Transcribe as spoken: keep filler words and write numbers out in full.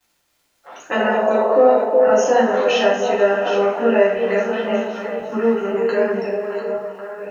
Anavuga ko bazanamushakira abagura imigabane muri uru ruganda